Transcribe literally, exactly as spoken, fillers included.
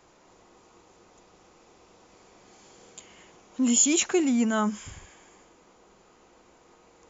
лисичка лина